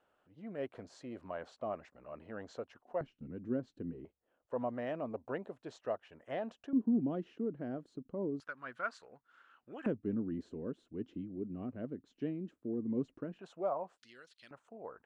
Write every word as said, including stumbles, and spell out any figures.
You may conceive my astonishment on hearing such a question addressed to me from a man on the brink of destruction, and to whom I should have supposed that my vessel would have been a resource which he would not have exchanged for the most precious wealth the earth can afford.